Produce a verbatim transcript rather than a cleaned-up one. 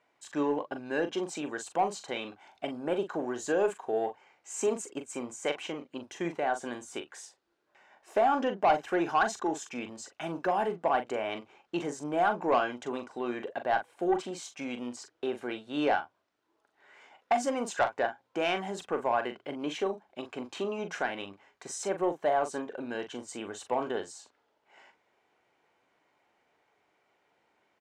School Emergency Response Team and Medical Reserve Corps since its inception in two thousand six. Founded by three high school students and guided by Dan, it has now grown to include about forty students every year. As an instructor, Dan has provided initial and continued training to several thousand emergency responders.